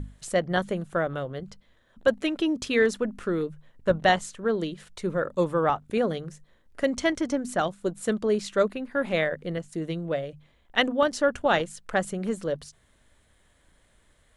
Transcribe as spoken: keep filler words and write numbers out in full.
said nothing for a moment, but thinking tears would prove the best relief to her overwrought feelings, contented himself with simply stroking her hair in a soothing way, and once or twice pressing his lips